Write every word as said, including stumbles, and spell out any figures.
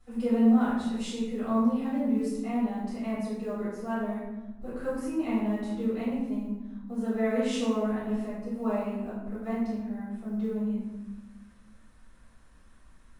have given much if she could only have induced Anna to answer Gilbert's letter, but coaxing Anna to do anything was a very sure and effective way of preventing her from doing it.